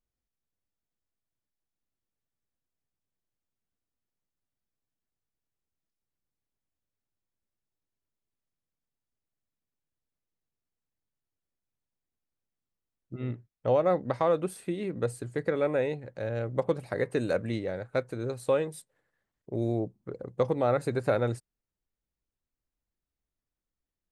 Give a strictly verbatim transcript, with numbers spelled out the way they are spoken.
مم. هو انا بحاول ادوس فيه، بس الفكره اللي انا ايه آه باخد الحاجات اللي قبليه، يعني خدت داتا ساينس وباخد مع نفسي داتا اناليسيس.